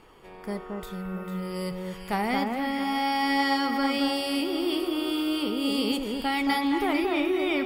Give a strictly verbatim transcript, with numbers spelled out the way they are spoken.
கரவை கணங்கள்